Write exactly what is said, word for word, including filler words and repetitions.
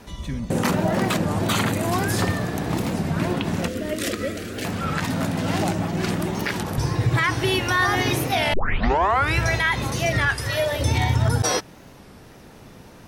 Two. Happy Mother's Day. We were not, you're not feeling good.